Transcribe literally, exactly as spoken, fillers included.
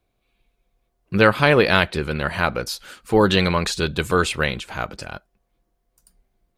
They're highly active in their habits, foraging amongst a diverse range of habitat.